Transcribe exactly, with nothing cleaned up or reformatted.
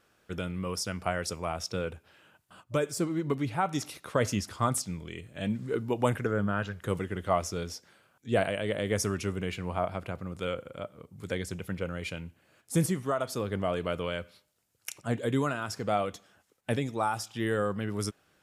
than most empires have lasted. But so, we, but we have these crises constantly, and what one could have imagined COVID could have caused us. Yeah, I, I guess a rejuvenation will have to happen with a uh, with I guess a different generation. Since you've brought up Silicon Valley, by the way, I, I do want to ask about. I think last year, or maybe it was